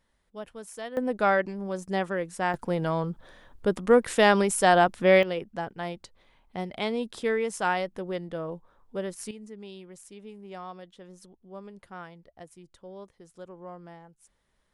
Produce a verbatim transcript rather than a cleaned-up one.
What was said in the garden was never exactly known, but the Brooke family sat up very late that night, and any curious eye at the window would have seen to me receiving the homage of his womankind as he told his little romance.